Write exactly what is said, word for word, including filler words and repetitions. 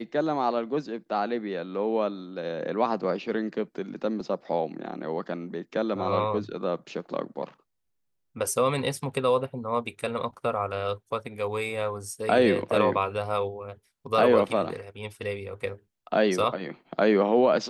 بيتكلم على الجزء بتاع ليبيا اللي هو ال ال واحد وعشرين قبط اللي تم سفحهم، يعني هو كان بيتكلم على اه، الجزء ده بشكل أكبر. بس هو من اسمه كده واضح ان هو بيتكلم اكتر على القوات الجوية وازاي أيوه طلعوا أيوه بعدها و- وضربوا أيوه اكيد فعلا. الارهابيين في ليبيا وكده. أيوه صح؟ أيوه أيوه هو